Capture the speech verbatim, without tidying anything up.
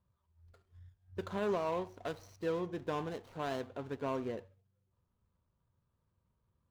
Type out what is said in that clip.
The Carlals are still the dominant tribe of the Galyat.